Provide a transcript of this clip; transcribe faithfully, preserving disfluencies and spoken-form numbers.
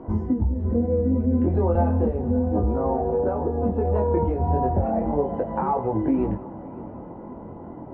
You do what I think. No. Now, what's the significance of the title of the album being